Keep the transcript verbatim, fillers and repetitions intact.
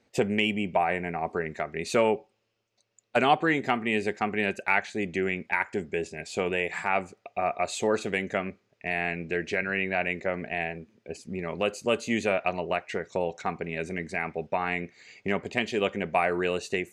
to maybe buy in an operating company. So an operating company is a company that's actually doing active business. So they have a, a source of income and they're generating that income. And, you know, let's let's use a, an electrical company as an example, buying, you know, potentially looking to buy real estate